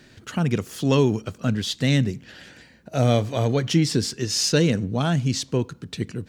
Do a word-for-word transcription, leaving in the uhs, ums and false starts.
trying to get a flow of understanding of uh, what Jesus is saying, why he spoke a particular